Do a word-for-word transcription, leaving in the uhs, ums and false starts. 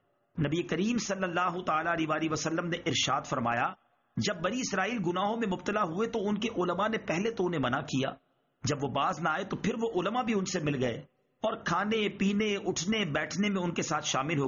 नबी करीम सल्लल्लाहु ताला अलैहि वसल्लम ने इरशाद फरमाया, जब बनी इसराइल गुनाहों में मुब्तला हुए तो उनके उलमा ने पहले तो उन्हें मना किया, जब वो बाज ना आए तो फिर वो उलमा भी उनसे मिल गए और खाने पीने उठने बैठने में उनके साथ शामिल हो